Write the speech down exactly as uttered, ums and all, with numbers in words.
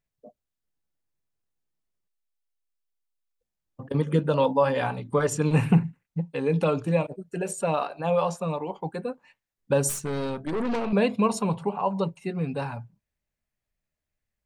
جميل جدا والله، يعني كويس ان اللي انت قلت لي. انا كنت لسه ناوي اصلا اروح وكده، بس آه، بيقولوا مدينة مرسى مطروح افضل كتير من دهب.